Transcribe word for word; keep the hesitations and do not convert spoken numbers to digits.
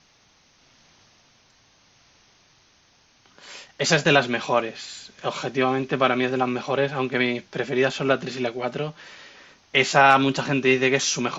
Esa es de las mejores. Objetivamente para mí es de las mejores, aunque mis preferidas son la tres y la cuatro. Esa mucha gente dice que es su mejor